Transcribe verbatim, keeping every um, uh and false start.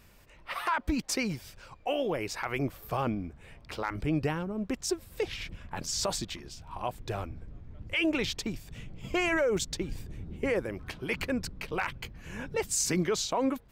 Happy teeth, always having fun, clamping down on bits of fish and sausages half done. English teeth, heroes' teeth, hear them click and clack. Let's sing a song of